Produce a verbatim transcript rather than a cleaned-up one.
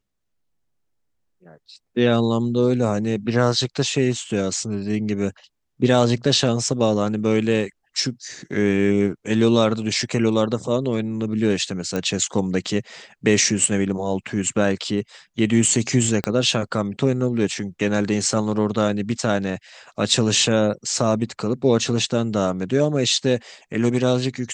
Yani ciddi anlamda öyle, hani birazcık da şey istiyor aslında dediğin gibi, birazcık da şansa bağlı, hani böyle küçük e, elolarda, düşük elolarda falan oynanabiliyor işte, mesela chess nokta com'daki beş yüz, ne bileyim altı yüz, belki yedi yüz sekiz yüze kadar şahkamit oynanabiliyor, çünkü genelde insanlar orada hani bir tane açılışa sabit kalıp o açılıştan devam ediyor, ama işte elo birazcık